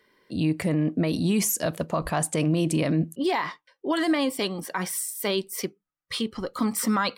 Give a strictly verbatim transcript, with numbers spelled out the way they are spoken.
you can make use of the podcasting medium? Yeah. One of the main things I say to people that come to my